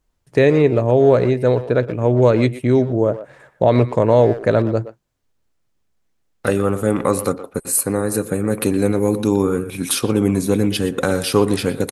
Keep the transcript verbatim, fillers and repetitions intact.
تاني اللي هو ايه، زي ما قلت لك، اللي هو يوتيوب و... واعمل قناة والكلام ده. ايوه انا فاهم قصدك، بس انا عايز افهمك ان انا برضو الشغل بالنسبه لي مش هيبقى شغل شركات